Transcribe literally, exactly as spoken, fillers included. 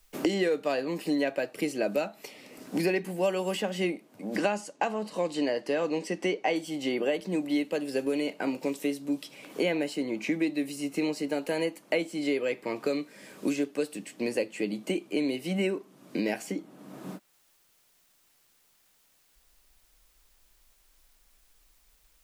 et euh, par exemple il n'y a pas de prise là-bas. Vous allez pouvoir le recharger grâce à votre ordinateur. Donc c'était I T Jailbreak. N'oubliez pas de vous abonner à mon compte Facebook et à ma chaîne YouTube, et de visiter mon site internet i t jailbreak point com où je poste toutes mes actualités et mes vidéos. Merci.